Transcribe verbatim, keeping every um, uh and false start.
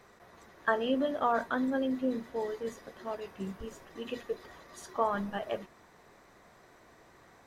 Unable or unwilling to enforce his authority, he is treated with scorn by everyone.